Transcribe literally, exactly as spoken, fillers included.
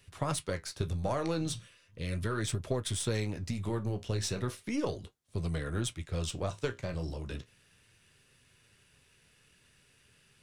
prospects to the Marlins, and various reports are saying Dee Gordon will play center field for the Mariners because, well, they're kind of loaded.